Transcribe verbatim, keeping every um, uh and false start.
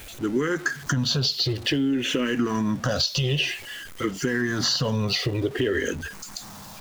The work consists of two side-long pastiches of various songs from the period.